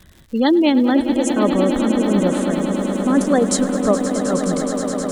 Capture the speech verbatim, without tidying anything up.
The young man lunged at his elbow upon the window frame. Montalais took the book and opened it.